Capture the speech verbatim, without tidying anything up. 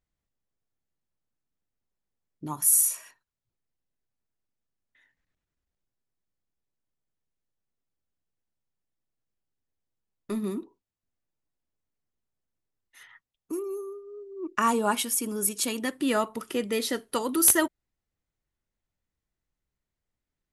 Nossa. Uhum. Hum. Ah, eu acho sinusite ainda pior porque deixa todo o seu